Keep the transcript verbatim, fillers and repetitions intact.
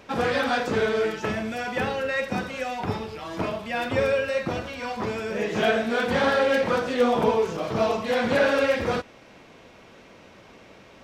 J'aime bien les cotillons rouges, encore bien mieux les cotillons bleus. Et j'aime bien les cotillons rouges, encore bien mieux les cotillons bleus.